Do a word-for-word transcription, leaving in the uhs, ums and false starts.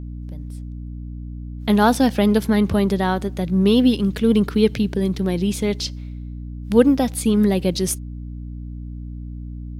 And also a friend of mine pointed out that, that maybe including queer people into my research, wouldn't that seem like a just